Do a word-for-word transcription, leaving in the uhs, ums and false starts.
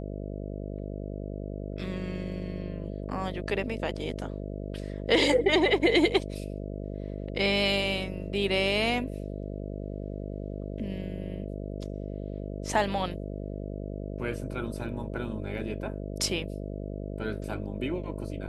Mm, ah, yo quería mi galleta. Eh, diré mm, salmón. Puedes entrar un salmón, pero en una galleta. Sí. ¿Pero el salmón vivo o cocinado?